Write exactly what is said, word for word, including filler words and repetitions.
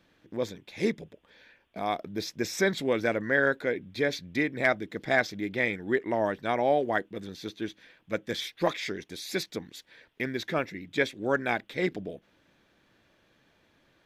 It wasn't capable. Uh, the, the sense was that America just didn't have the capacity, again, writ large, not all white brothers and sisters, but the structures, the systems in this country just were not capable